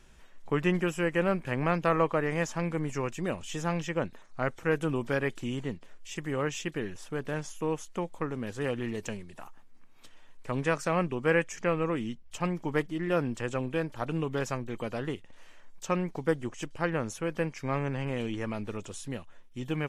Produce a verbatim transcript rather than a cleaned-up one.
골딘 교수에게는 백만 달러가량의 상금이 주어지며 시상식은 알프레드 노벨의 기일인 십이월 십일 스웨덴 수도 스톡홀름에서 열릴 예정입니다. 경제학상은 노벨의 출연으로 천구백일 년 제정된 다른 노벨상들과 달리 천구백육십팔 년 스웨덴 중앙은행에 의해 만들어졌으며 이듬해